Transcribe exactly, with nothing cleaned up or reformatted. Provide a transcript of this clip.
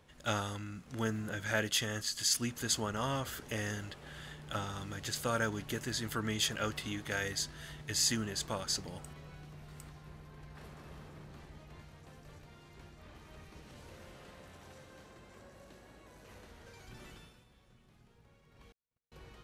um, when I've had a chance to sleep this one off, and um, I just thought I would get this information out to you guys as soon as possible.